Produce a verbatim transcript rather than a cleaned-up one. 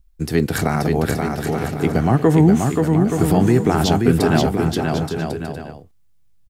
twintig graden worden. Ik ben Marco Verhoef van weerplaza punt n l.